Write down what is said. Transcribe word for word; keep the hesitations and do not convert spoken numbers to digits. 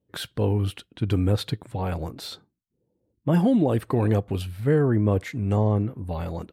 exposed to domestic violence. My home life growing up was very much non-violent.